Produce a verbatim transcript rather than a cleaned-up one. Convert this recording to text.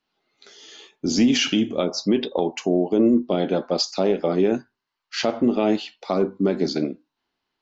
Sie schrieb als Mitautorin bei der Bastei-Reihe "Schattenreich Pulp Magazine".